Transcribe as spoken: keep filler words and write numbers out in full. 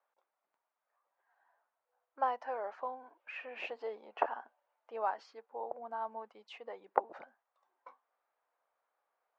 麦特尔峰是世界遗产蒂瓦希波乌纳穆地区的一部分。